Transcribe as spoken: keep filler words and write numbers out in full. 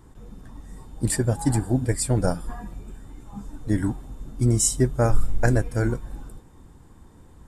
Il fait partie du groupe d'action d'art Les Loups, initié par Anatole